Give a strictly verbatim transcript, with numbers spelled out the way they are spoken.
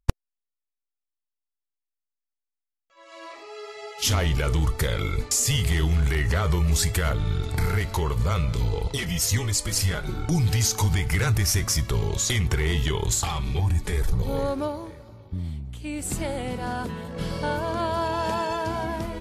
Chayla Durcal sigue un legado musical, recordando edición especial, un disco de grandes éxitos, entre ellos Amor Eterno. Como quisiera